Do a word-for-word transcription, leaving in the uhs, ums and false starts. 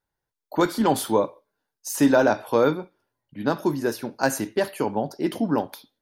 Quoi qu'il en soit, c'est là la preuve d'une improvisation assez perturbante et troublante.